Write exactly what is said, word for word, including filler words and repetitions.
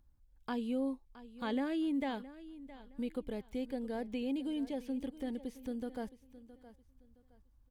అయ్యో, అలా అయ్యిందా? మీకు ప్రత్యేకంగా దేని గురించి అసంతృప్తి అనిపిస్తుందో కాస్త